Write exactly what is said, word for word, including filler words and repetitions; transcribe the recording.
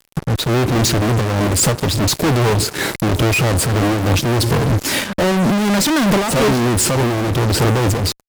Absolūti mums ir liberālais satversmes kodols, un to šādi saruna nedāšana nespēja. Mēs runājam par Latviju. Saruna no to tas arī beidzās.